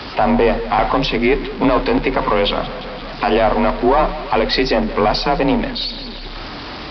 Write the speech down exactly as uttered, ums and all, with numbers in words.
També ha aconseguit una autèntica proesa, tallar una cua a l'exigent plaça de Nimes.